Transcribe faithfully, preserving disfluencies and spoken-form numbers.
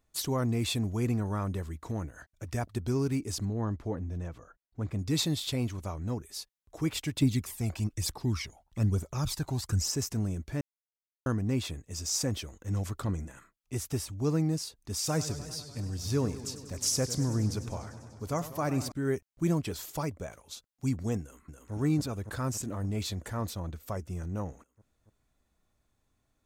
To our nation waiting around every corner, adaptability is more important than ever. When conditions change without notice, quick strategic thinking is crucial. And with obstacles consistently impending, determination is essential in overcoming them. It's this willingness, decisiveness, and resilience that sets Marines apart. With our fighting spirit, we don't just fight battles, we win them. Marines are the constant our nation counts on to fight the unknown.